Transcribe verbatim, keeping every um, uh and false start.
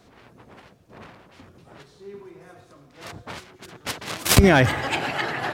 I see we have some guest speakers. I